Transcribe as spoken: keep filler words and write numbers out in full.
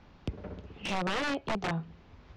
живая еда